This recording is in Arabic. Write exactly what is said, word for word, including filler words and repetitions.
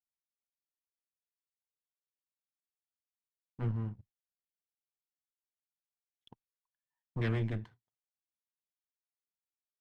اهم. جميل جدًا.